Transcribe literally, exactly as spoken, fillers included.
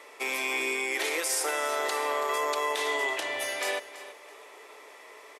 Direção